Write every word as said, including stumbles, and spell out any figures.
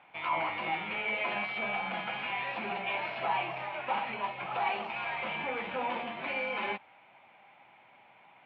Spice, rocking off the face, we're going big.